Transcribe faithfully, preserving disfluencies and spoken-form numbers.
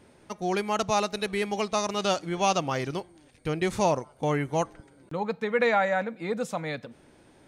കൂളിമാട് പാലത്തിന്റെ ബീമുകൾ തകർന്നത് വിവാദമായിരുന്നു. Twenty four Kozhikode. ലോകത്തെവിടെയായാലും ഏത് സമയത്തും